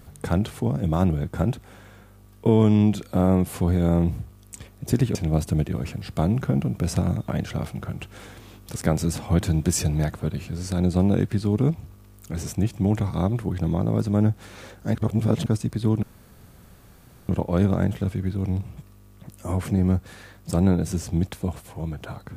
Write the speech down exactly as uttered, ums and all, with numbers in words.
Kant vor, Immanuel Kant. Und äh, vorher erzähle ich euch was, damit ihr euch entspannen könnt und besser einschlafen könnt. Das Ganze ist heute ein bisschen merkwürdig. Es ist eine Sonderepisode. Es ist nicht Montagabend, wo ich normalerweise meine Einschlaf-Episoden oder eure Einschlafepisoden aufnehme, sondern es ist Mittwochvormittag.